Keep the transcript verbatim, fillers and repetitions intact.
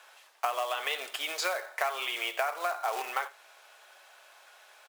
A l'element quinze cal limitar-la a un màxim